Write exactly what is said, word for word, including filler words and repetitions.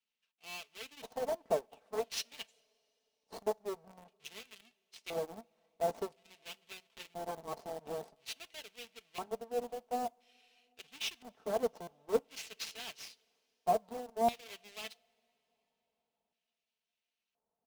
Uh, maybe a tight end coach, Frank Smith. Smith will be Jamie starting. That's his new young game coordinator in Los Angeles. Smith had a really good run with the Raiders at that. And he should be credited with the success of doing that in the last